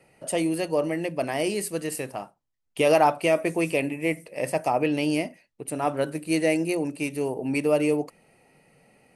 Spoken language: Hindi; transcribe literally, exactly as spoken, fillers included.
अच्छा यूज है, गवर्नमेंट ने बनाया ही इस वजह से था कि अगर आपके यहाँ पे कोई कैंडिडेट ऐसा काबिल नहीं है तो चुनाव रद्द किए जाएंगे, उनकी जो उम्मीदवारी है वो